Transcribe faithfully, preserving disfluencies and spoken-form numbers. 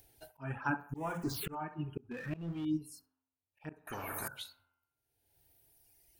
I had walked straight into the enemy's headquarters.